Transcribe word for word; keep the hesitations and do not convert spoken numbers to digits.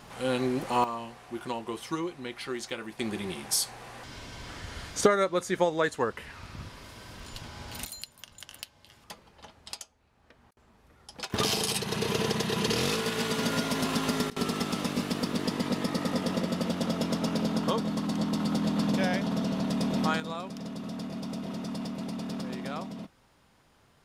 and uh, we can all go through it and make sure he's got everything that he needs. Start it up, let's see if all the lights work. Oh. Okay. High and low.